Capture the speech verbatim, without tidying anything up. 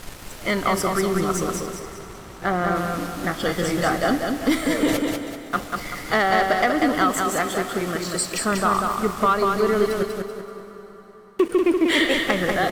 And also, and also breathe muscles. Um, naturally, because you died. uh, but everything else is actually pretty much just turned off. Your body literally... I heard that.